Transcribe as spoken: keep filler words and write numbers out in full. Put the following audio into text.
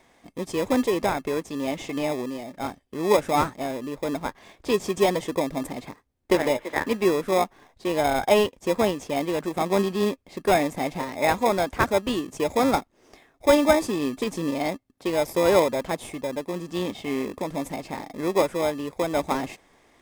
你结婚这一段，比如几年、十年、五年啊，如果说啊要离婚的话，这期间的是共同财产，对不对？是的。你比如说这个 A 结婚以前，这个住房公积金是个人财产，然后呢，他和 B 结婚了，婚姻关系这几年，这个所有的他取得的公积金是共同财产。如果说离婚的话，